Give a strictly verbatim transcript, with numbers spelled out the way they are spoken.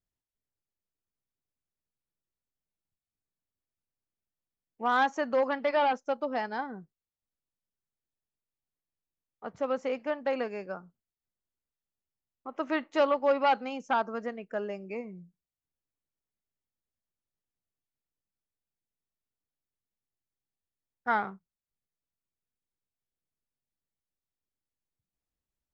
वहां से दो घंटे का रास्ता तो है ना। अच्छा, बस एक घंटा ही लगेगा। हाँ तो फिर चलो कोई बात नहीं, सात बजे निकल लेंगे। हाँ।